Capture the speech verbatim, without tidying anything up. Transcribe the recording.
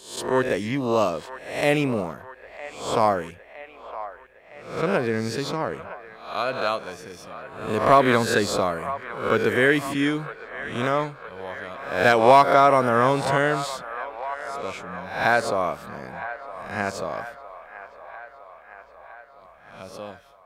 sport that you love anymore. Sorry. Sometimes they don't even say sorry. I doubt they say sorry. They probably don't say sorry. But the very few, you know, that walk out on their own terms, hats off, man. Hats off. Hats off.